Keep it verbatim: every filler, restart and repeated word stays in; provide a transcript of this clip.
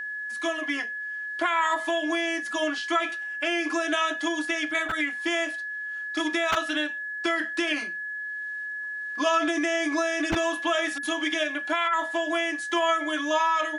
It's gonna be a powerful win. It's gonna strike England on Tuesday, February fifth, two thousand thirteen. London, England, and those places will be getting a powerful windstorm with a lot of